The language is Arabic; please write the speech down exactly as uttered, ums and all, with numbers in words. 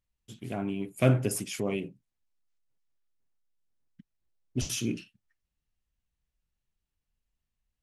يعني فانتسي شويه. مش